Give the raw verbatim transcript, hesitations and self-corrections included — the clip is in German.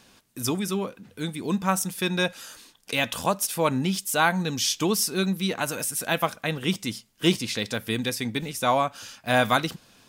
sowieso irgendwie unpassend finde. Er trotzt vor nichtssagendem Stuss irgendwie. Also es ist einfach ein richtig, richtig schlechter Film. Deswegen bin ich sauer, äh, weil ich